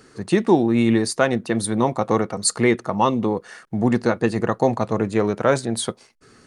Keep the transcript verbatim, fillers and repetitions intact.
титул или станет тем звеном, который там склеит команду, будет опять игроком, который делает разницу.